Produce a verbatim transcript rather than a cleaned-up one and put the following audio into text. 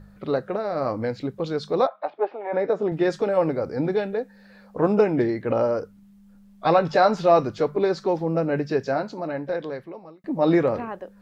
ఎక్కడ మేము స్లిప్పర్స్ వేసుకోవాలా, ఎస్పెషల్లీ నేనైతే అసలు ఇంకేసుకునేవాడిని కాదు. ఎందుకంటే రెండండి ఇక్కడ అలాంటి ఛాన్స్ రాదు, చెప్పులు వేసుకోకుండా నడిచే ఛాన్స్ మన ఎంటైర్ లైఫ్ లో మళ్ళీ మళ్ళీ రాదు.